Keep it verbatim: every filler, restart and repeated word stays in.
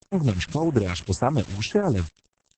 Ciągnąć kołdrę aż po same uszy, ale